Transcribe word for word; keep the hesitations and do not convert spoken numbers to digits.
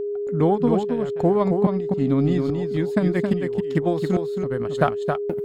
労働者や港湾コミュニティのニーズを優先的に希望すると述べました。